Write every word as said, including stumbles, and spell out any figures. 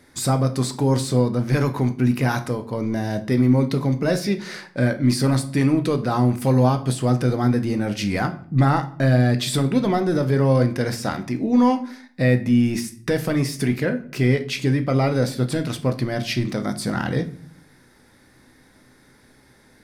sabato scorso davvero complicato con eh, temi molto complessi, eh, mi sono astenuto da un follow up su altre domande di energia, ma eh, ci sono due domande davvero interessanti. Uno è di Stephanie Stricker, che ci chiede di parlare della situazione dei trasporti merci internazionali.